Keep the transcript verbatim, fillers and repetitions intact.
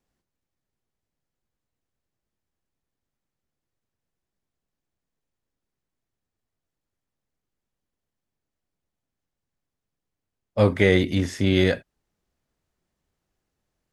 Ok, y si